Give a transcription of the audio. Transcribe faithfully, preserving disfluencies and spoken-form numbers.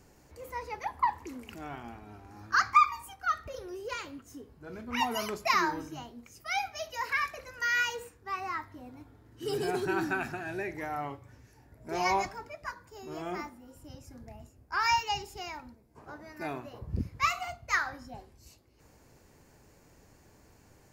Que só já veio um copinho. Ah. Olha esse copinho, gente. Dá nem pra molhar nos Então, piores. gente, foi um vídeo rápido, mas valeu a pena. Legal. Nada com pipoca que ele ia fazer, se ele soubesse. Olha ele cheirando. Ouviu o nome dele. Mas então, gente.